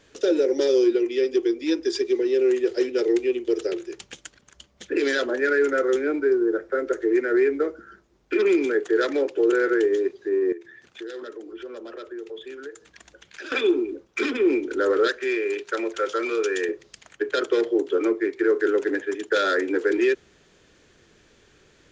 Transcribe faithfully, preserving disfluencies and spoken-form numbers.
está el armado de la unidad independiente? Sé que mañana hay una reunión importante. Sí, mira, mañana hay una reunión de, de las tantas que viene habiendo. Esperamos poder este, llegar a una conclusión lo más rápido posible. La verdad que estamos tratando de, de estar todos juntos, ¿no? Que creo que es lo que necesita Independiente.